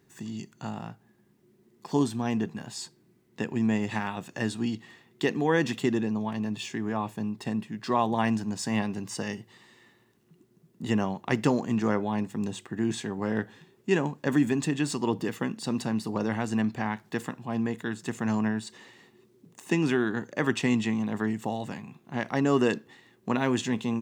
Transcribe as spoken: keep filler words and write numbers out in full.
the uh, closed-mindedness that we may have. As we get more educated in the wine industry, we often tend to draw lines in the sand and say, you know, I don't enjoy wine from this producer, where, you know, every vintage is a little different. Sometimes the weather has an impact, different winemakers, different owners. Things are ever changing and ever evolving. I, I know that when I was drinking